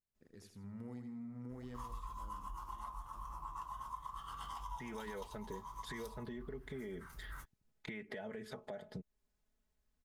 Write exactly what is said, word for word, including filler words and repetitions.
Es muy, muy emocionante. Sí, vaya, bastante. Sí, bastante. Yo creo que, que te abre esa parte.